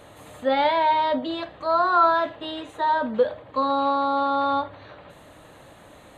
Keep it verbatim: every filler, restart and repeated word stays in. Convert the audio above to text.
Sabiqati sabqa.